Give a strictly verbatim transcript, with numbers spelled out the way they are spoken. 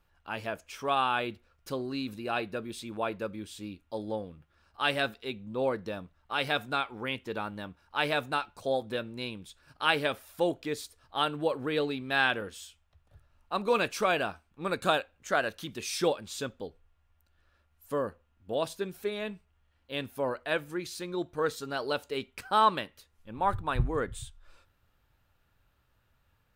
I have tried to leave the I W C Y W C alone. I have ignored them. I have not ranted on them. I have not called them names. I have focused on what really matters. I'm going to try to I'm going to try to keep this short and simple. For Boston fan and for every single person that left a comment, and mark my words,